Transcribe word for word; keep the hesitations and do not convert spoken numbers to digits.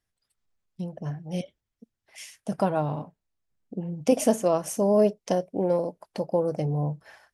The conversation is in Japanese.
なんかね、だから、うん、テキサスはそういったのところでも、